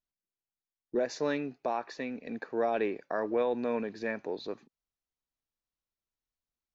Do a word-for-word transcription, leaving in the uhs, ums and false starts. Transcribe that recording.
Wrestling, boxing, and karate are well known examples of.